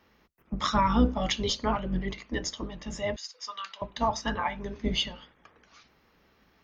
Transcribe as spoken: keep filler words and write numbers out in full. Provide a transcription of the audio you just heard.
Brahe baute nicht nur alle benötigten Instrumente selbst, sondern druckte auch seine eigenen Bücher.